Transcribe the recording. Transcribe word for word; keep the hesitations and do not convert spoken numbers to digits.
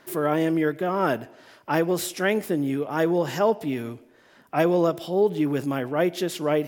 For I am your God. I will strengthen you. I will help you. I will uphold you with my righteous right